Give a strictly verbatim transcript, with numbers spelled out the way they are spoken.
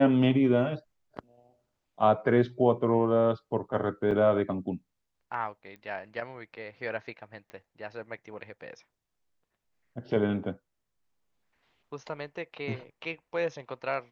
a Mérida es a tres, cuatro horas por carretera de Cancún. Ah, ok, ya, ya me ubiqué geográficamente, ya se me activó el G P S. Excelente. Justamente, ¿qué, qué puedes encontrar